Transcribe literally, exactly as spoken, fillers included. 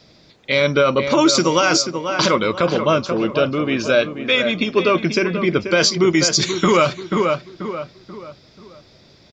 And um, opposed to the last, I don't know, a couple months where we've done movies that maybe people don't consider to be the best movies to... Uh,